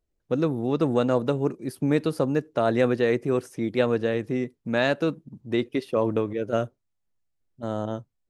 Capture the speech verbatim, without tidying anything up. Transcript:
मतलब वो तो वन ऑफ द, और इसमें तो सबने तालियां बजाई थी और सीटियां बजाई थी, मैं तो देख के शॉक्ड हो गया था। हाँ